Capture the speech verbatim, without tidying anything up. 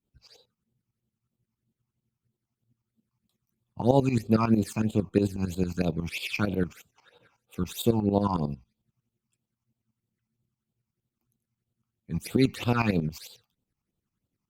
All these non-essential businesses that were shuttered for so long. And three times